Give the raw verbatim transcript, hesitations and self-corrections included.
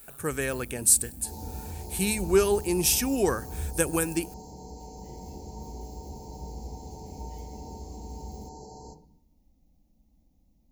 prevail against it. He will ensure that when the